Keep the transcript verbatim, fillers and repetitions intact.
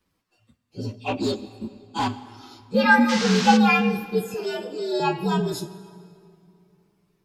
È pieno. Eh. Però noi come italiani spesso le, le aziende ci